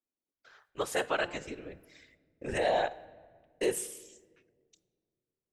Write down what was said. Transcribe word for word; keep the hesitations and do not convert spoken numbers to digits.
No sé para qué sirve. O sea, es